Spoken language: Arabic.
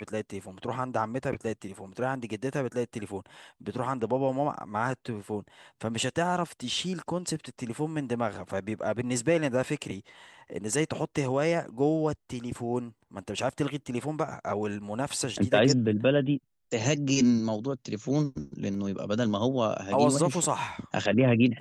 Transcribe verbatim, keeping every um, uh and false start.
بتلاقي التليفون، بتروح عند عمتها بتلاقي التليفون، بتروح عند جدتها بتلاقي التليفون، بتروح عند بابا وماما معاها التليفون. فمش هتعرف تشيل كونسبت التليفون من دماغها. فبيبقى بالنسبه لي ده فكري، ان ازاي تحط هوايه جوه التليفون، ما انت مش عارف تلغي التليفون بقى، او المنافسه انت شديده عايز جدا. بالبلدي تهجن موضوع التليفون، لانه يبقى بدل ما هو هجين اوظفه وحش صح. اخليه هجين